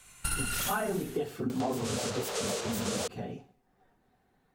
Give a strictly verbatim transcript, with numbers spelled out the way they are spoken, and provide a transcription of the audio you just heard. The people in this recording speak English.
entirely different models of this in the U K.